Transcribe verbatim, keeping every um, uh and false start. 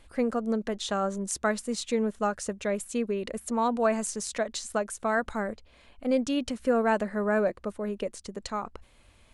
crinkled limpet shells, and sparsely strewn with locks of dry seaweed, a small boy has to stretch his legs far apart, and indeed to feel rather heroic before he gets to the top.